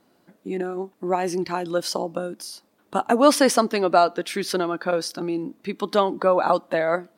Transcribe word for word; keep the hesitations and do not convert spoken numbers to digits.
you know, rising tide lifts all boats. But I will say something about the true Sonoma Coast. I mean, people don't go out there